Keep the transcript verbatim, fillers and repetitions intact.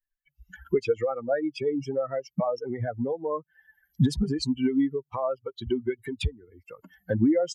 which has wrought a mighty change in our hearts' cause, and we have no more disposition to do evil cause, but to do good continually. And we are